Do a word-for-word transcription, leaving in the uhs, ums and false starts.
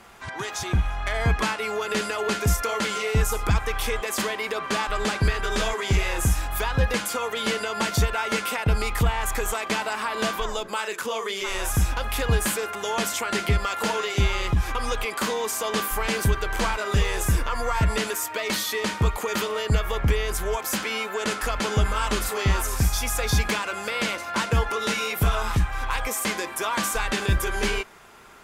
Richie, everybody wanna know what the story is about the kid that's ready to battle like Mandalorians. Valedictorian of my Jedi Academy class, cause I got a high level of midichlorians. I'm killing Sith Lords trying to get my quota in. I'm looking cool, solar frames with the Prada lens. I'm riding in a spaceship, equivalent of a Benz, warp speed with a couple of model twins. She say she got a man, I don't believe her. I can see the dark side in the demeanor.